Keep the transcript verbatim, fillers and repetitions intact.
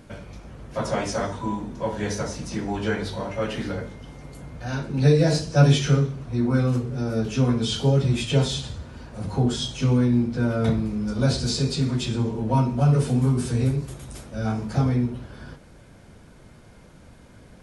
Fatah Isaac, who of Leicester City will join the squad. How true is that? Um, yes, that is true. He will uh, join the squad. He's just, of course, joined um, Leicester City, which is a, a one, wonderful move for him, um, coming